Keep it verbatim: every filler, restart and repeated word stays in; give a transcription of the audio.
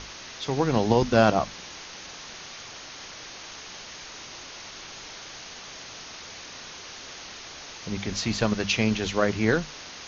So we're going to load that up. And you can see some of the changes right here.